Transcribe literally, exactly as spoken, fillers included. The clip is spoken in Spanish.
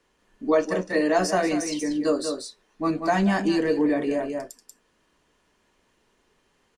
Walter Pedraza venció en dos: montaña y regularidad.